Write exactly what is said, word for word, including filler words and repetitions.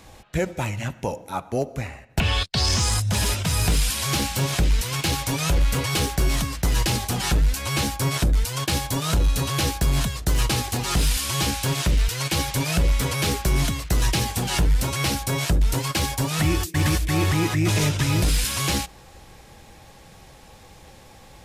Per pineapple apple pen.